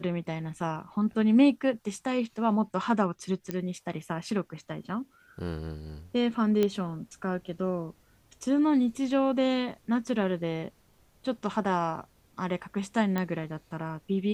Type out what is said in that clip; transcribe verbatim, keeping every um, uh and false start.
るみたいなさ、本当にメイクってしたい人はもっと肌をツルツルにしたりさ、白くしたいじゃん、うんうんうん、でファンデーション使うけど、普通の日常でナチュラルでちょっと肌あれ隠したいなぐらいだったら ビービ